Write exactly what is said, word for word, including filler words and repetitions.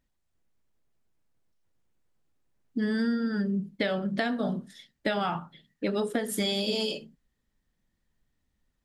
Hum, então tá bom. Então, ó, eu vou fazer.